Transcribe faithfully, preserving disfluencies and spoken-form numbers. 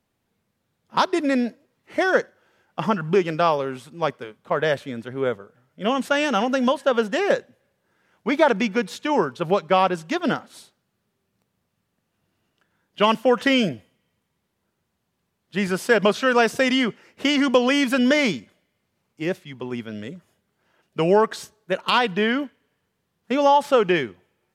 I didn't inherit one hundred billion dollars like the Kardashians or whoever. You know what I'm saying? I don't think most of us did. We got to be good stewards of what God has given us. John fourteen, Jesus said, most surely I say to you, he who believes in me, if you believe in me, the works that I do, he will also do.